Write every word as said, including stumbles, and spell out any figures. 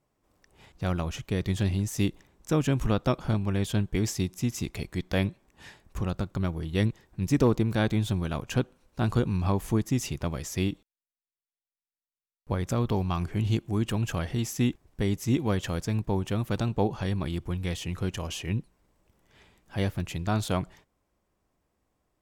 有流出嘅短訊顯示，州長普勒德向莫里遜表示支持其決定。普勒德今日回應，唔知道點解短訊會流出，但佢唔後悔支持德維斯。維州導盲犬協會總裁希斯被指為財政部長費登堡喺墨爾本嘅選區助選。喺一份傳單上，